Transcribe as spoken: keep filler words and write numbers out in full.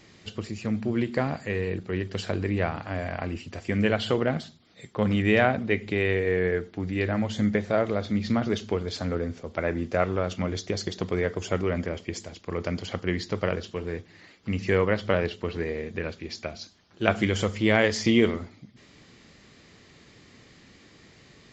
exposición pública, eh, el proyecto saldría eh, a licitación de las obras eh, con idea de que pudiéramos empezar las mismas después de San Lorenzo para evitar las molestias que esto podría causar durante las fiestas. Por lo tanto, se ha previsto para después de inicio de obras para después de, de las fiestas. La filosofía es ir